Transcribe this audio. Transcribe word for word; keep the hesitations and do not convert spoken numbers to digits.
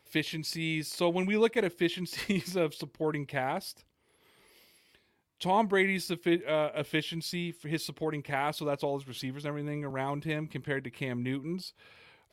efficiencies. So when we look at efficiencies of supporting cast, Tom Brady's uh, efficiency for his supporting cast, so that's all his receivers and everything around him, compared to Cam Newton's,